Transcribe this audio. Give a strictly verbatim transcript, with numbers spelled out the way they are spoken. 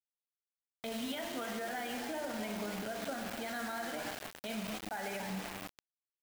Elías volvió a la isla donde encontró a su anciana madre en Palermo.